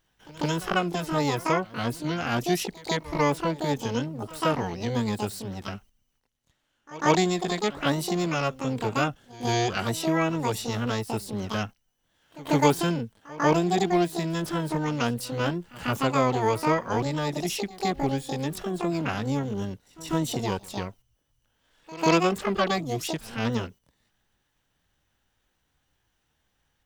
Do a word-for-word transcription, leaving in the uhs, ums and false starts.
그는 사람들 사이에서 말씀을 아주 쉽게 풀어 설교해주는 목사로 유명해졌습니다. 어린이들에게 관심이 많았던 그가 늘 아쉬워하는 것이 하나 있었습니다. 그것은 어른들이 부를 수 있는 찬송은 많지만 가사가 어려워서 어린아이들이 쉽게 부를 수 있는 찬송이 많이 없는 현실이었지요. 그러던 천팔백육십사 년